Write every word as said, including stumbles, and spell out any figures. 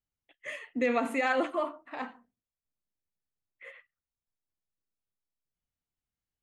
Demasiado.